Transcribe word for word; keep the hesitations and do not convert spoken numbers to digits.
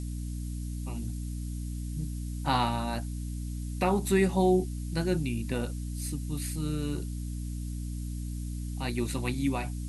嗯啊，到最后那个女的是不是啊有什么意外？